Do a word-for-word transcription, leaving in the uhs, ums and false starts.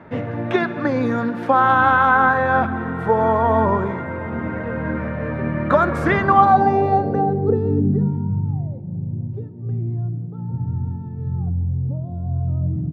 Get me on fire for you. Continually and every day.